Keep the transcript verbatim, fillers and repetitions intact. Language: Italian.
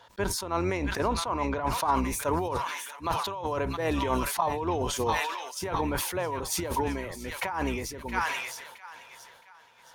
Personalmente non sono un gran fan di Star Wars, ma trovo Rebellion favoloso, sia come flavor, sia come meccaniche, sia come